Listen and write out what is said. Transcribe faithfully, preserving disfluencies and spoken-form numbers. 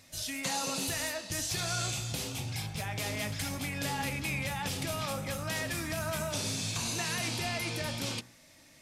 幸せでしょ輝く未来に憧れるよ泣いていたと